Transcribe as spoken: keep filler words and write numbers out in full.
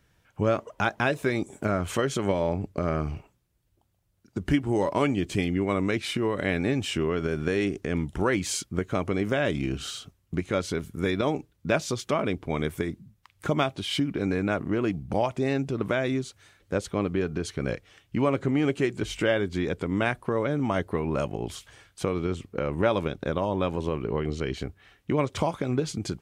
Well, I, I think, uh, first of all, uh, the people who are on your team, you want to make sure and ensure that they embrace the company values. Because if they don't, that's the starting point. If they come out to shoot and they're not really bought into the values, that's going to be a disconnect. You want to communicate the strategy at the macro and micro levels so that it's uh, relevant at all levels of the organization. You want to talk and listen to